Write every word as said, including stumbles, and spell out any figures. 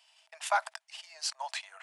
In fact, he is not here.